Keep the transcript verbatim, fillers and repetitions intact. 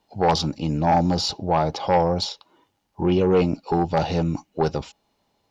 was an enormous white horse rearing over him with a